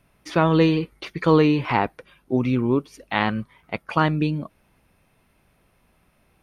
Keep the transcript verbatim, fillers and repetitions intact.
This family typically have woody roots and a climbing